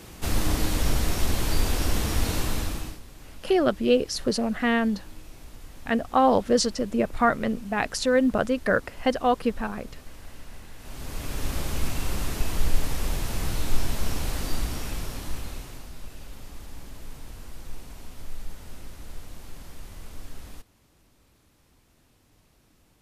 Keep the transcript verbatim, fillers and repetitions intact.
Caleb Yates was on hand, and all visited the apartment Baxter and Buddy Girk had occupied.